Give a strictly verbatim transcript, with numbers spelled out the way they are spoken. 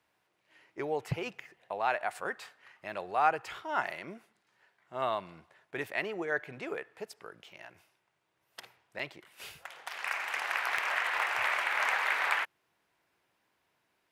It will take a lot of effort and a lot of time, um, but if anywhere can do it, Pittsburgh can. Thank you.